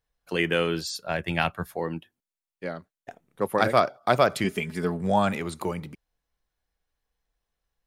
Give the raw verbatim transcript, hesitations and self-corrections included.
Kaleidos, I think, outperformed. Yeah. yeah. Go for it. I thought I thought two things. Either one, it was going to be